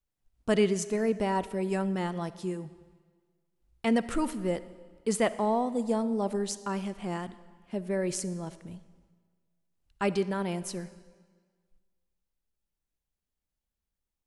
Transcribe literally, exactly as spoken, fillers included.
But it is very bad for a young man like you. And the proof of it is that all the young lovers I have had have very soon left me. I did not answer.